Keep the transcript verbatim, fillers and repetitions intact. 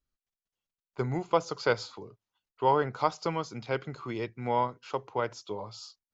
The move was successful, drawing customers and helping create more ShopRite stores.